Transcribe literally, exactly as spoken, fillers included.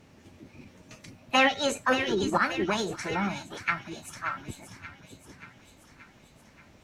There is only one way to learn the happiest times.